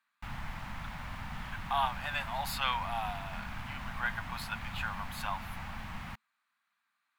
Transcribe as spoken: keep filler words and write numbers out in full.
Um, and then also, uh, Ewan McGregor posted a picture of himself